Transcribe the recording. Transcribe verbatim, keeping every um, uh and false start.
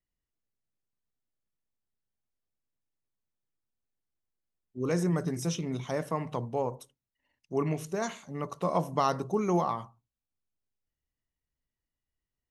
ولازم ما تنساش ان الحياة فيها مطبات، والمفتاح انك تقف بعد كل وقعة.